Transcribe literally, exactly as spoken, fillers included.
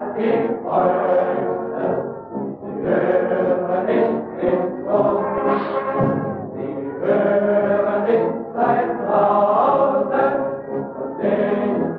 Sie hören nicht sein Draußen und den